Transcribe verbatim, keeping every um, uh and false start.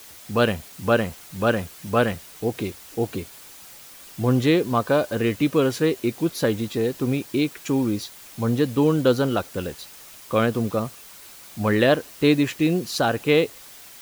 बरें बरें बरें बरें ओके ओके. म्हणजे म्हाका रेटीपरसय एकूच सायजीचे तुमी एक चोवीस, म्हणजे दोन डझन लागतलेच, कळ्ळें तुमकां? म्हणल्यार ते दिश्टीन सारके